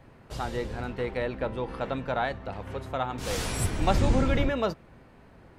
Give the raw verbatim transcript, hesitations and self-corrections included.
असांजे घरनि ते कयल कब्ज़ो ख़त्म कराए तहफ़्फ़ुज़ फ़राहम कयो। मसू घुरगड़ी में मस